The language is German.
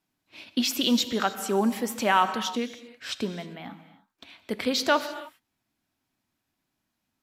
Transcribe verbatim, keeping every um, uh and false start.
ist sie Inspiration fürs Theaterstück Stimmen mehr. Der Christoph